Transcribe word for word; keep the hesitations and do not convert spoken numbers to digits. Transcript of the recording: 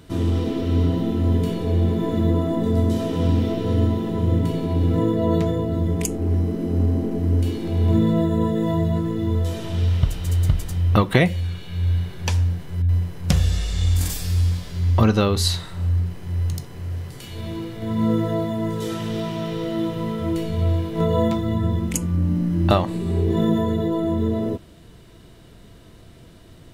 Okay. What are those? Oh.